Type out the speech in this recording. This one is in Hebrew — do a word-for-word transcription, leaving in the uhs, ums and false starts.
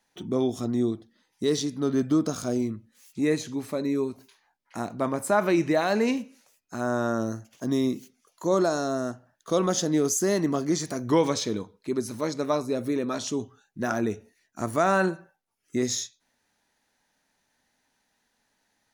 ברוחניות, יש התנודדות החיים, יש גופניות. במצב האידיאלי, אני, כל, ה, כל מה שאני עושה, אני מרגיש את הגובה שלו, כי בסופו של דבר זה יביא למשהו נעלה. אבל יש